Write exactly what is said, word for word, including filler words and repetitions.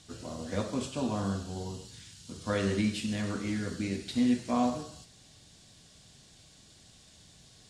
Father. Help us to learn, Lord. We pray that each and every ear will be attentive, Father.